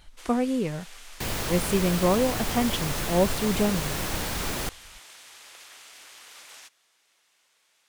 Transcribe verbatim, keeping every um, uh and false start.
for a year, receiving royal attentions all through Germany.